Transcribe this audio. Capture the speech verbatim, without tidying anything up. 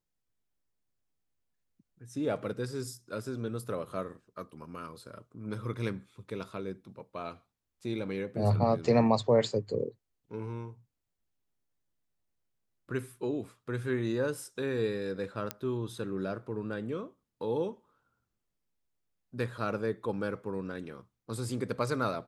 Sí, aparte haces, haces menos trabajar a tu mamá, o sea, mejor que, le, que la jale tu papá. Sí, la mayoría piensa lo Ajá, tiene mismo. más fuerza y todo. Ujú. Pref- uf, ¿preferirías eh, dejar tu celular por un año o dejar de comer por un año? O sea, sin que te pase nada.